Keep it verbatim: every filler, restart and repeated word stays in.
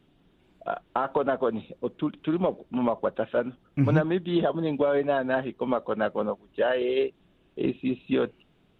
ako na ko ni o tuli mo makwata sana mona maybe hamuni ngwa na na hiko makona kono kuchae esisio